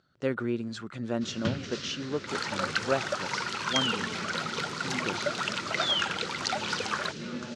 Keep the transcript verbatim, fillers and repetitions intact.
Their greetings were conventional, but she looked at him breathless, wondering, eager.